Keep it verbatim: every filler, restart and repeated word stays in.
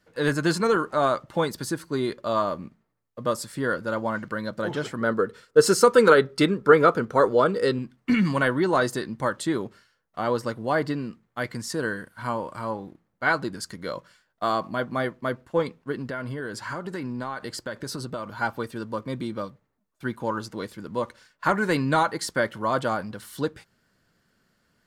There's, there's another uh, point specifically um, about Saphira that I wanted to bring up that okay. I just remembered. This is something that I didn't bring up in part one, and when I realized it in part two, I was like, why didn't I consider how how badly this could go? Uh, my, my, my point written down here is, how do they not expect, this was about halfway through the book, maybe about three quarters of the way through the book, how do they not expect Raj Aten to flip